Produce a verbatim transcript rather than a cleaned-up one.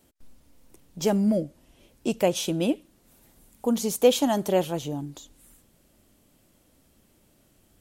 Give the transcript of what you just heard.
Jammu i Caixmir consisteixen en tres regions.